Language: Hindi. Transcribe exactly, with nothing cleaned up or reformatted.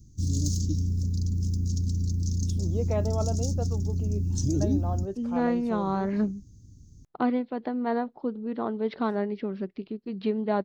ये कहने वाला नहीं था तुमको कि नहीं नॉनवेज खाना ही नहीं छोड़ दो। यार, अरे पता है, मैं ना खुद भी नॉनवेज खाना नहीं छोड़ सकती क्योंकि जिम जा